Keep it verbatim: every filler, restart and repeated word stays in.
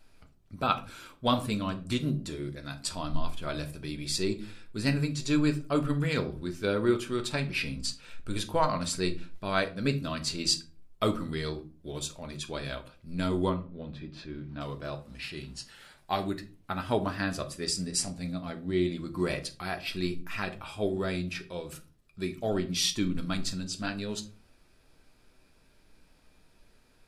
But one thing I didn't do in that time after I left the B B C was anything to do with open reel, with uh, reel-to-reel tape machines, because quite honestly, by the mid nineties, open reel was on its way out. No one wanted to know about the machines. I would, and I hold my hands up to this, and it's something that I really regret. I actually had a whole range of the Orange Stuna maintenance manuals.